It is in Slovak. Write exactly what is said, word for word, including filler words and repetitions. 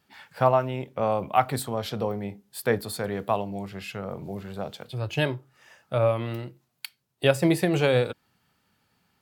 Chalani, uh, aké sú vaše dojmy z tejto série? Palo, môžeš, uh, môžeš začať. Začnem. Um, ja si myslím, že